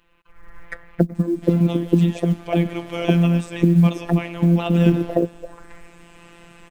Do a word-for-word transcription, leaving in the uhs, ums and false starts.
Nawiedziliśmy parę grupy, ale z nich bardzo fajną ładę.